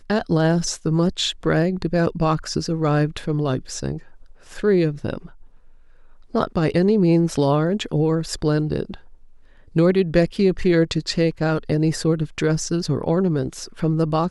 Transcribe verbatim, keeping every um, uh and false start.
At last the much bragged about boxes arrived from Leipzig, three of them. Not by any means large or splendid. Nor did Becky appear to take out any sort of dresses or ornaments from the box